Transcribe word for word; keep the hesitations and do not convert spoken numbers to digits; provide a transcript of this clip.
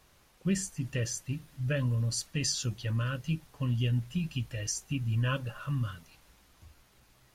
Questi testi vengono spesso chiamati con gli antichi testi di Nag Hammadi.